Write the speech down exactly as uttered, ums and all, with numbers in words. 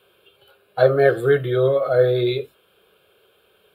I make video. I